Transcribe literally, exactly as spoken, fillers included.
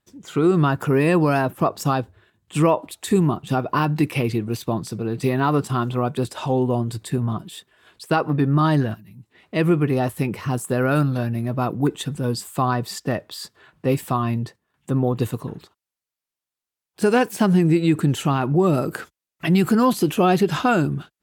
through in my career where perhaps I've dropped too much, I've abdicated responsibility, and other times where I've just held on to too much. So that would be my learning. Everybody, I think, has their own learning about which of those five steps they find the more difficult. So that's something that you can try at work, and you can also try it at home.